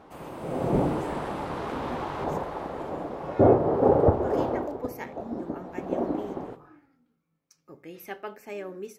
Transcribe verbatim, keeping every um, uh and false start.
Pakita ko po sa inyo ang kanyang video. Okay, sa pagsayaw, Miss